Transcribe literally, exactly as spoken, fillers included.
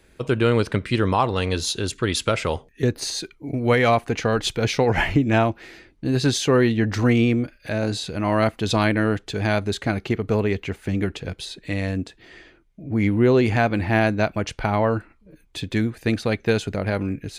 What they're doing with computer modeling is is pretty special. It's way off the charts special right now. This is sort of your dream as an R F designer, to have this kind of capability at your fingertips. And we really haven't had that much power to do things like this without having